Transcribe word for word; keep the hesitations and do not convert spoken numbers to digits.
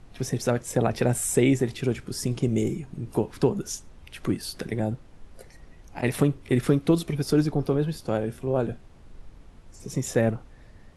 Tipo, você precisava, sei lá, tirar seis, ele tirou, tipo, cinco e meio em todas. Tipo isso, tá ligado? Aí ele foi, ele foi em todos os professores e contou a mesma história. Ele falou, olha, vou ser sincero,